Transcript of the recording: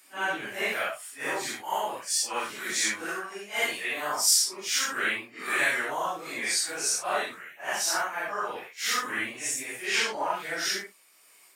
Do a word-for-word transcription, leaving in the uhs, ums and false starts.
Not even think of. They'll do always. Well, you could do literally anything else. With TruGreen, you could have your lawn looking as good as a putting green. That's not hyperbole. TruGreen is the official lawn care treatment.